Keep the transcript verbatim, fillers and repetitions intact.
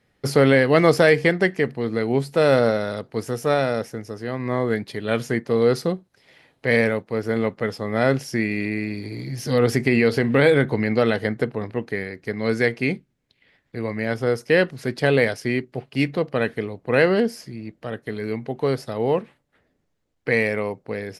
Suele, bueno, o sea, hay gente que pues le gusta pues esa sensación, ¿no? De enchilarse y todo eso. Pero pues en lo personal, sí, ahora sí que yo siempre recomiendo a la gente, por ejemplo, que, que no es de aquí. Digo, mira, ¿sabes qué? Pues échale así poquito para que lo pruebes y para que le dé un poco de sabor. Pero pues